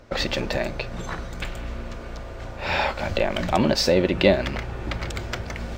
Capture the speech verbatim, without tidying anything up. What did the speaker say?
Oxygen tank. God damn it. I'm gonna save it again.